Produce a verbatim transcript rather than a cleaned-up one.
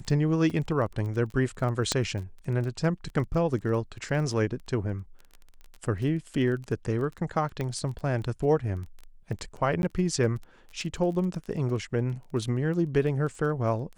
continually interrupting their brief conversation in an attempt to compel the girl to translate it to him, for he feared that they were concocting some plan to thwart him, and to quiet and appease him, she told him that the Englishman was merely bidding her farewell